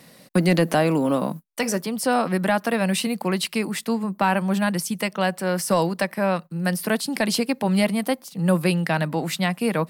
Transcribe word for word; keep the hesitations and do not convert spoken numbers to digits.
Hodně detailů, no. Tak zatímco vibrátory Venušiny kuličky už tu pár možná desítek let jsou, tak menstruační kalíšek je poměrně teď novinka, nebo už nějaký rok.